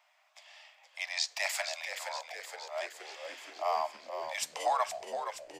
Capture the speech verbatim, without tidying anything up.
It is definitely, definitely, definitely, right? definitely, um, um, it's portable, portable.